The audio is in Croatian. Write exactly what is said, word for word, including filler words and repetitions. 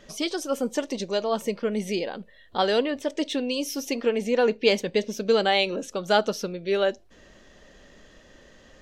Sjećam se da sam crtić gledala sinkroniziran, ali oni u crtiću nisu sinkronizirali pjesme. Pjesme su bile na engleskom, zato su mi bile...